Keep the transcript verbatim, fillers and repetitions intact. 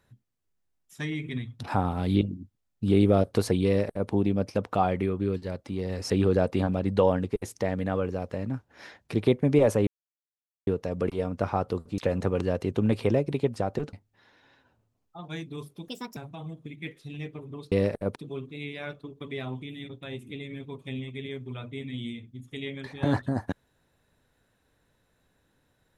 सही है कि नहीं? हाँ ये यही बात तो सही है पूरी, मतलब कार्डियो भी हो जाती है, सही हो जाती है हमारी, दौड़ के स्टेमिना बढ़ जाता है ना। क्रिकेट में भी ऐसा ही होता है, बढ़िया, मतलब हाथों की स्ट्रेंथ बढ़ जाती है। तुमने खेला है क्रिकेट, जाते हो तो? हाँ भाई, दोस्तों के साथ जाता हूँ क्रिकेट खेलने, पर दोस्त ये अब तो बोलते हैं यार तू कभी आउट ही नहीं होता, इसके लिए मेरे को खेलने के लिए बुलाते ही नहीं है, इसके लिए मेरे को यार